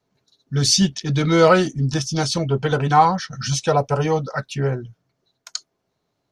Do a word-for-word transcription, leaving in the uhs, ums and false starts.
Le site est demeuré une destination de pèlerinage jusqu'à la période actuelle.